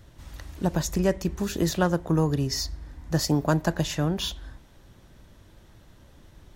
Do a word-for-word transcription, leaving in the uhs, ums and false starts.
La pastilla tipus és la de color gris, de cinquanta caixons,